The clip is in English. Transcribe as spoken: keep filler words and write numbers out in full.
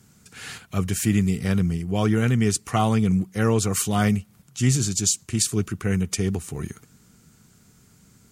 of defeating the enemy. While your enemy is prowling and arrows are flying, Jesus is just peacefully preparing a table for you.